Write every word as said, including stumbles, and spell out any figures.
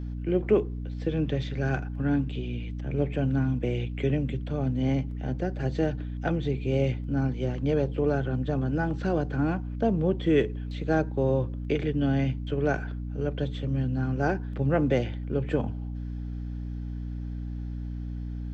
룩도 스른다실라 오랑기 달럽전낭베 교림기 토네 다 다자 암지게 날이야 예배 졸라 람자마 낭사와당 다 모두 시카고 일리노이 졸라 럽다치면 나라 봄람베 럽종